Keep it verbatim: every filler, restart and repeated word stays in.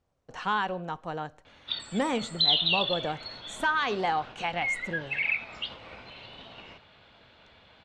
Három nap alatt mentsd meg magadat, szállj le a keresztről!